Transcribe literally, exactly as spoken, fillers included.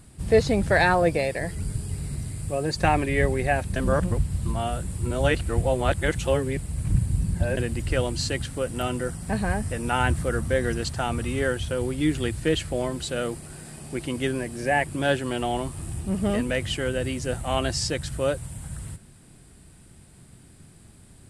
fishing for alligator. Well, this time of the year we have timber uh, in the lake. Well, like this year we had to kill them six foot and under, uh-huh. and nine foot or bigger this time of the year. So we usually fish for them so we can get an exact measurement on him, mm-hmm. and make sure that he's an honest six foot.